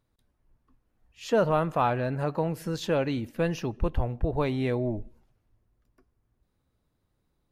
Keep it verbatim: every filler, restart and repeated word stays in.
社团法人和公司设立分属不同部会业务。